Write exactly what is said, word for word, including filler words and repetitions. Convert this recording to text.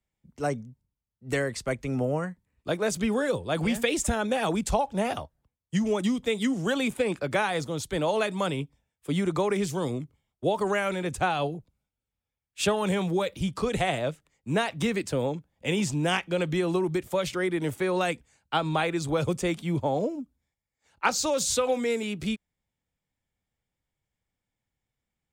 like they're expecting more. Like, let's be real. Like, yeah. we FaceTime now. We talk now. You want you think you really think a guy is going to spend all that money for you to go to his room, walk around in a towel, showing him what he could have, not give it to him, and he's not going to be a little bit frustrated and feel like I might as well take you home? I saw so many people.